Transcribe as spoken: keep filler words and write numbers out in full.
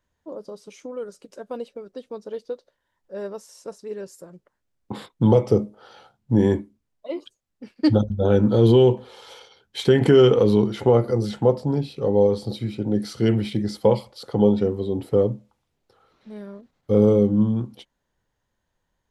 Also aus der Schule, das gibt's einfach nicht mehr, wird nicht mehr unterrichtet. Äh, was, was wäre es dann? Mathe. Nee, Echt? nein, nein. Also ich denke, also ich mag an sich Mathe nicht, aber es ist natürlich ein extrem wichtiges Fach. Das kann man nicht einfach so entfernen. Ja. Ähm,